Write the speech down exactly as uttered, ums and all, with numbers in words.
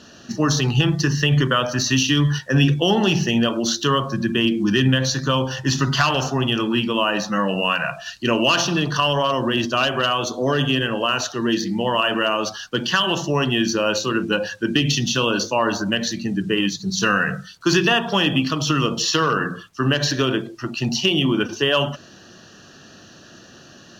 forcing him to think about this issue. And the only thing that will stir up the debate within Mexico is for California to legalize marijuana. You know, Washington and Colorado raised eyebrows, Oregon and Alaska raising more eyebrows, but California is uh, sort of the, the big chinchilla as far as the Mexican debate is concerned. Because at that point, it becomes sort of absurd for Mexico to continue with a failed